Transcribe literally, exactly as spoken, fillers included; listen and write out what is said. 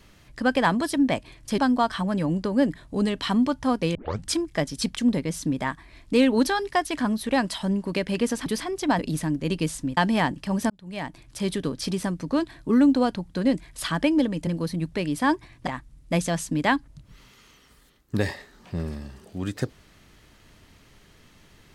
그 밖에 남부진백, 제주반과 강원 영동은 오늘 밤부터 내일 아침까지 집중되겠습니다. 내일 오전까지 강수량 전국에 백에서 삼 주 산지만 이상 내리겠습니다. 남해안, 경상 동해안, 제주도, 지리산 부근, 울릉도와 독도는 사백 밀리미터 되는 곳은 육백 이상. 날씨였습니다. 네, 음, 우리 탭